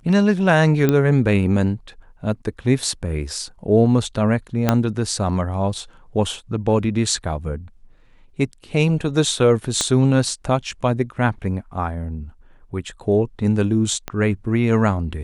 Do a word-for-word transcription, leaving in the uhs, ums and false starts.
in a little angular embayment at the cliff's base, almost directly under the summer house, was the body discovered. It came to the surface soon as touched by the grappling iron, which caught in the loose drapery around it.